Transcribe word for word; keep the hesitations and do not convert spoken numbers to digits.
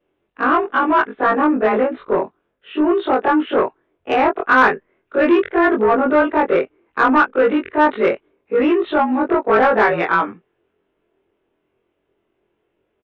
ᱟᱢ ᱟᱢᱟᱜ ᱥᱟᱱᱟᱢ ᱵᱮᱞᱮᱱᱥ ᱠᱚ ᱥᱩᱱ ᱥᱚᱛᱟᱝᱥᱚ ᱮᱯ ᱟᱨ ᱠᱨᱮᱰᱤᱴ ᱠᱟᱨᱰ ᱵᱚᱱᱚᱫᱚᱞ ᱠᱟᱛᱮ ᱟᱢᱟᱜ ᱠᱨᱮᱰᱤᱴ ᱠᱟᱨᱰ ᱨᱮ ᱨᱤᱱ ᱥᱚᱝᱦᱚᱛ ᱠᱚᱨᱟᱣ ᱫᱟᱲᱮᱭᱟᱜ ᱟᱢ ᱾